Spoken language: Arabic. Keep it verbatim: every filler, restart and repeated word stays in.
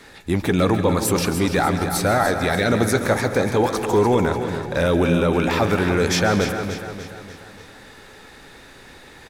يمكن لربما السوشيال ميديا عم بتساعد. يعني أنا بتذكر حتى أنت وقت كورونا والحظر الشامل